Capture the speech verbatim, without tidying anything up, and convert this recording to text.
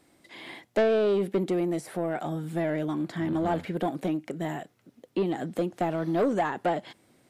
They've been doing this for a very long time. Mm-hmm. A lot of people don't think that, you know, think that or know that, but